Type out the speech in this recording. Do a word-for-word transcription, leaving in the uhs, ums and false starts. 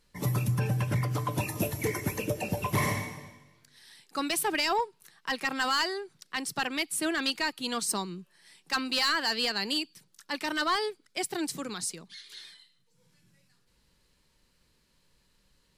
Com bé sabreu, el Carnaval ens permet ser una mica qui no som, canviar de dia de nit. El Carnaval és transformació.